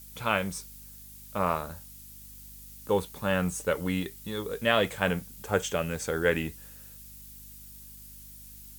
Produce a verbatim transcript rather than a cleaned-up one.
times uh, those plans that we, you know, Nally kind of touched on this already.